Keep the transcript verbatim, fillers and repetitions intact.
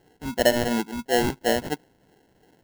desde mi punto de vista,